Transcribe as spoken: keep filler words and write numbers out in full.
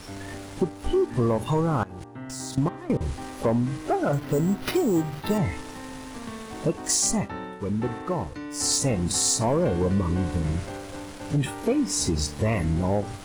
The pupil of her eyes smiled from birth until death, except when the gods send sorrow among them, and faces then of